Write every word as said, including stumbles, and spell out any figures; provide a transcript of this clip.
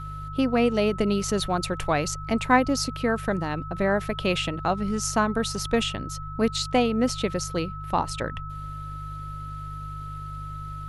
He waylaid the nieces once or twice and tried to secure from them a verification of his somber suspicions, which they mischievously fostered.